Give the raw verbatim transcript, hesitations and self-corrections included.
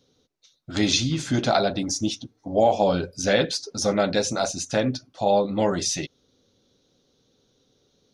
Regie führte allerdings nicht Warhol selbst, sondern dessen Assistent Paul Morrissey.